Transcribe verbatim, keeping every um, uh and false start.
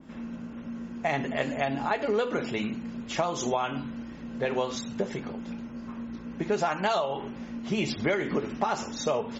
And, and, and I deliberately chose one that was difficult, because I know he's very good at puzzles. So